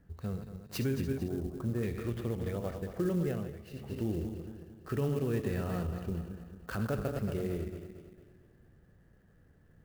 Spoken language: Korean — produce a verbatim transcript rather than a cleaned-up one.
그냥 집을 짓고, 근데 그것처럼 내가 봤을 때 콜롬비아나 멕시코도 그런 거에 대한 좀 감각 같은 게